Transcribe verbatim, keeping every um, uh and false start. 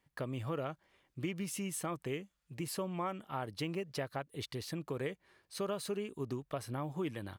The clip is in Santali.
ᱠᱟᱹᱢᱤᱦᱚᱨᱟ ᱵᱤᱵᱤᱥᱤ ᱥᱟᱣᱛᱮ ᱫᱤᱥᱚᱢᱟᱱ ᱟᱨ ᱡᱮᱜᱮᱫ ᱡᱟᱠᱟᱛ ᱥᱴᱮᱥᱚᱱ ᱠᱚᱨᱮ ᱥᱚᱨᱟᱥᱚᱨᱤ ᱩᱫᱩᱜ ᱯᱟᱥᱱᱟᱣ ᱦᱩᱭ ᱞᱮᱱᱟ ᱾